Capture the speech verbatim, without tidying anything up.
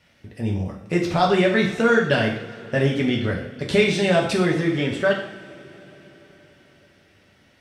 anymore. It's probably every third night that he can be great. Occasionally, I'll have two or three game stretch.